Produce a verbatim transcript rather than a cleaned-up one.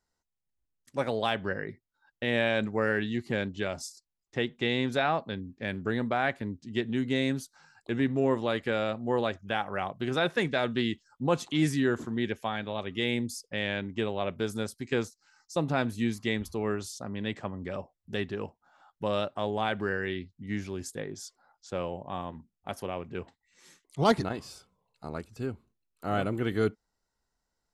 like a library, and where you can just take games out and, and bring them back and get new games. It'd be more of like a more like that route, because I think that would be much easier for me to find a lot of games and get a lot of business, because sometimes used game stores, I mean, they come and go, they do, but a library usually stays. So um, that's what I would do. I like it. Nice. I like it too. All right. I'm going to go